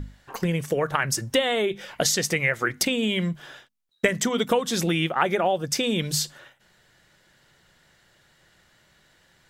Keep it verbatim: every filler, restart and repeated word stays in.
cleaning four times a day, assisting every team. Then two of the coaches leave. I get all the teams.